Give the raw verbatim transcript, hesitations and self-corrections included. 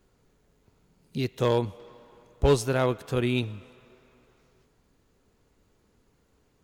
Je to pozdrav, ktorý